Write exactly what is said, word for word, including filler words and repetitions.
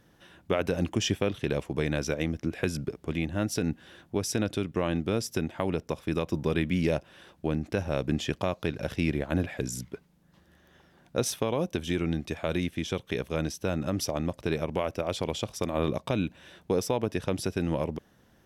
بعد أن كشف الخلاف بين زعيمة الحزب بولين هانسن والسيناتور براين بيرستن حول التخفيضات الضريبية، وانتهى بانشقاق الأخير عن الحزب. أسفر تفجير انتحاري في شرق أفغانستان أمس عن مقتل أربعة عشر شخصا على الأقل وإصابة خمسة وأربعين